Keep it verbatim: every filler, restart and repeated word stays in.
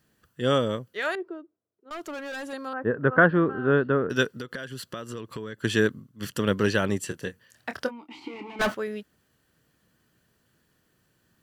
Jo, jo. Jo, jako, no to by mě nezajímalo. Jako dokážu, do, do, do, dokážu spát s holkou, jakože by v tom nebyly žádný city. A k tomu ještě jedna napojují.